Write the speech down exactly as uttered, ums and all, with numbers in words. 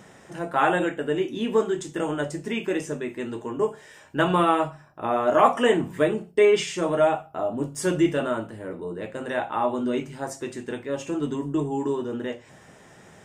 ಕಾಲಘಟ್ಟದಲ್ಲಿ ಈ ಒಂದು ಚಿತ್ರವನ್ನ ಚಿತ್ರೀಕರಿಸಬೇಕೆಂದುಕೊಂಡು ನಮ್ಮ ರಾಕ್ಲೈನ್ ವೆಂಕಟೇಶ್ ಅವರ ಮುತ್ಸದ್ದಿತನ ಅಂತ ಹೇಳ್ಬಹುದು. ಯಾಕಂದ್ರೆ ಆ ಒಂದು ಐತಿಹಾಸಿಕ ಚಿತ್ರಕ್ಕೆ ಅಷ್ಟೊಂದು ದುಡ್ಡು ಹೂಡುವುದಂದ್ರೆ